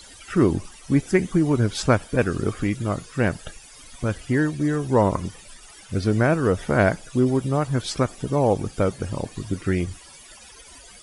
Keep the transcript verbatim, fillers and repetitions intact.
True, we think we would have slept better if we'd not dreamt, but here we are wrong. As a matter of fact, we would not have slept at all without the help of the dream.